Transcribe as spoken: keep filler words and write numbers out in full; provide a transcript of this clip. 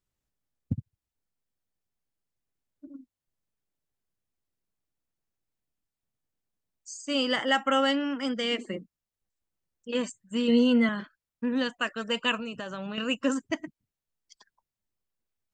Sí, la, la probé en, en D F y es divina. Los tacos de carnitas son muy ricos.